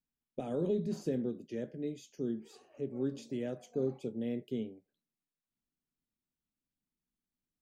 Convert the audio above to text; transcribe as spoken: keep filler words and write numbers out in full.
By early December, the Japanese troops had reached the outskirts of Nanking.